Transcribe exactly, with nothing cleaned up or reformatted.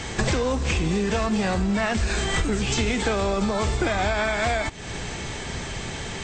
또 그러면 난 울지도 못해.